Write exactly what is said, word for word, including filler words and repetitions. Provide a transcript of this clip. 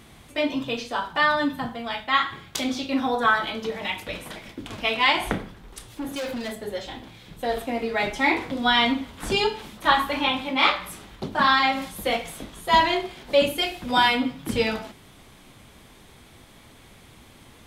in case she's off balance, something like that, then she can hold on and do her next basic. Okay, guys? Let's do it from this position. So it's going to be right turn. One, two, toss the hand, connect. Five, six, seven, basic. One, two.